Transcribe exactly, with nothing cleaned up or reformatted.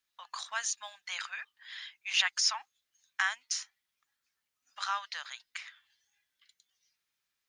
au croisement des rues Jackson and Broderick.